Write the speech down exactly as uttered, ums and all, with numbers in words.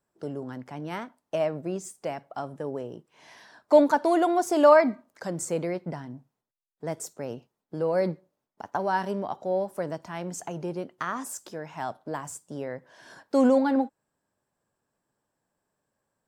Tulungan ka niya every step of the way. Kung katulong mo si Lord, consider it done. Let's pray. Lord, patawarin mo ako for the times I didn't ask your help last year. Tulungan mo